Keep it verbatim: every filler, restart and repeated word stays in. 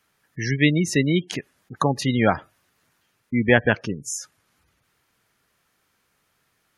Juveni Scénic continua. Hubert Perkins.